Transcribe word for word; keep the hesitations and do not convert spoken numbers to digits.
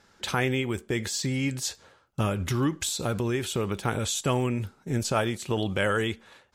tiny with big seeds, uh, drupes, I believe, sort of a, tiny, a stone inside each little berry.